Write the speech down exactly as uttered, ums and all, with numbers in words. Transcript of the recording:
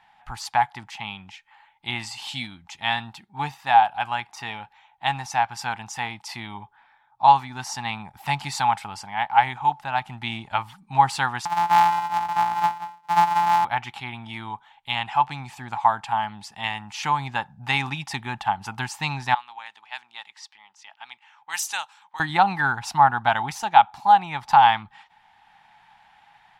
perspective change is huge. And with that, I'd like to end this episode and say to all of you listening, thank you so much for listening. I, I hope that I can be of more service, educating you and helping you through the hard times and showing you that they lead to good times, that there's things down the way that we haven't yet experienced yet. I mean, we're still, we're younger, smarter, better. We still got plenty of time